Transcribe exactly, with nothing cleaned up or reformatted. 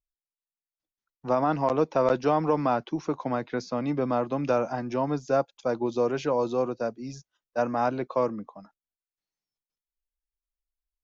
و من حالا توجهم را معطوف کمکرسانی به مردم در انجام ضبط و گزارش آزار و تبعیض در محل کار می‌کنم.